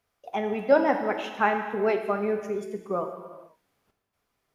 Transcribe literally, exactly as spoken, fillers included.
and we don't have much time to wait for new trees to grow.